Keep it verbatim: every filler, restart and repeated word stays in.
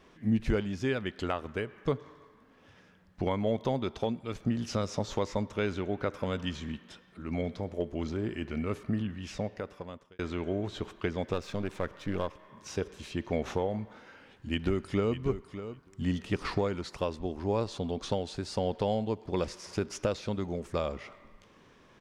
mutualisé avec l'ARDEP pour un montant de trente-neuf mille cinq cent soixante-treize euros quatre-vingt-dix-huit. Le montant proposé est de neuf mille huit cent quatre-vingt-treize euros sur présentation des factures certifiées conformes. Les deux clubs, les deux clubs L'Île Kirchois et le Strasbourgeois, sont donc censés s'entendre pour la, cette station de gonflage.